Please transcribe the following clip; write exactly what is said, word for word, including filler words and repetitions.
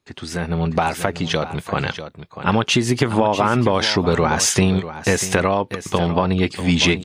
که تو ذهنمون برفک ایجاد میکنه. اما چیزی که واقعاً باهاش روبرو هستیم، اضطراب به عنوان یک ویژگی